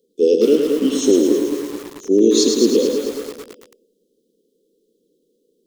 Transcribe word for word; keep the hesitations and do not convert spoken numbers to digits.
Pedra e fogo, força e poder.